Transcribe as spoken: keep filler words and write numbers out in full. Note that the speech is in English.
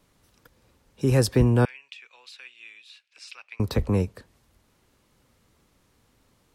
He has been known to also use the slapping technique.